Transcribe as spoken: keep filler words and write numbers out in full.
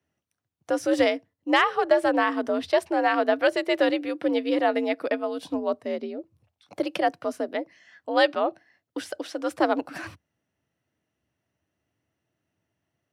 To sú, že náhoda za náhodou, šťastná náhoda. Proste tieto ryby úplne vyhrali nejakú evolučnú lotériu. Trikrát po sebe, lebo už sa, už sa dostávam ku...